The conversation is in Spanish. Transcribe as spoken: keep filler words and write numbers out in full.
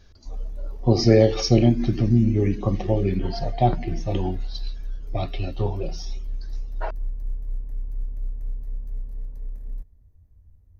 Posee excelente dominio y control en los ataques a los bateadores.